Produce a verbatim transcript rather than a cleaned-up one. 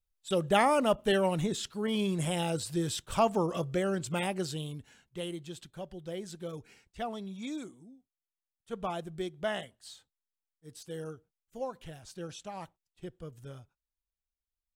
So Don up there on his screen has this cover of Barron's Magazine dated just a couple days ago telling you to buy the big banks. It's their forecast, their stock tip of the